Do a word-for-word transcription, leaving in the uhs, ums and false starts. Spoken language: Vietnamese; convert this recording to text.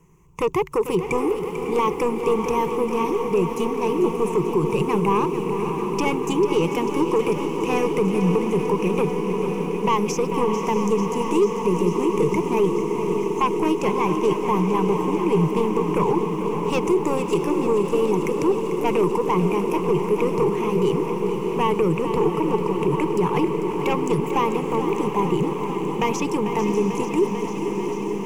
Thử thách của vị tướng là cần tìm ra phương án để chiếm lấy một khu vực cụ thể nào đó trên chiến địa căn cứ của địch theo tình hình binh lực của kẻ địch. Bạn sẽ dùng tầm nhìn chi tiết để giải quyết thử thách này, hoặc quay trở lại việc bạn là một huấn luyện viên bóng rổ. Hiệp thứ tư chỉ có mười giây là kết thúc và đội của bạn đang cách biệt với đối thủ hai điểm, và đội đối thủ có một cầu thủ rất giỏi trong những pha ném bóng ghi ba điểm. Bạn sẽ dùng tầm nhìn chi tiết